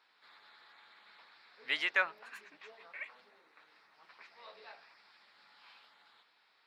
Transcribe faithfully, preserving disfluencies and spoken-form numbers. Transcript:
Video to.